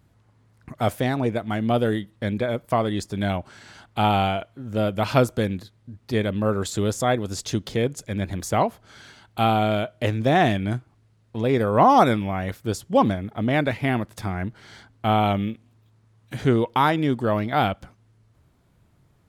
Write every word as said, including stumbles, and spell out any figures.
a family that my mother and father used to know. Uh, the the husband did a murder suicide with his two kids and then himself, uh, and then later on in life, this woman, Amanda Ham at the time, um, who I knew growing up,